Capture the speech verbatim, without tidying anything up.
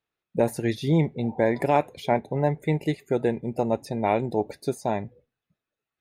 Das Regime in Belgrad scheint unempfindlich für den internationalen Druck zu sein.